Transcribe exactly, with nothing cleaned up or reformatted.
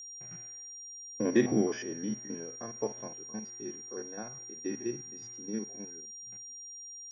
On découvre chez lui une importante quantité de poignards et d'épées destinés aux conjurés.